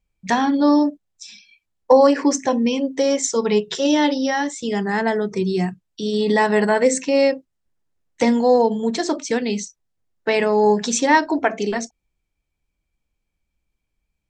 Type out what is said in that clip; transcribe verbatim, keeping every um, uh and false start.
Dando hoy justamente sobre qué haría si ganara la lotería. Y la verdad es que tengo muchas opciones, pero quisiera compartirlas.